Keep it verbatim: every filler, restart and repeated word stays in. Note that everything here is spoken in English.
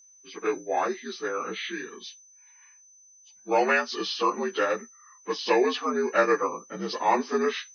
is about why he's there as she is. Romance is certainly dead, but so is her new editor and his unfinished